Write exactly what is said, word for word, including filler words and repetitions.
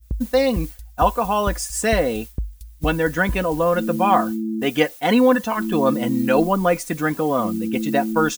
thing alcoholics say when they're drinking alone at the bar. They get anyone to talk to them, and no one likes to drink alone. They get you that first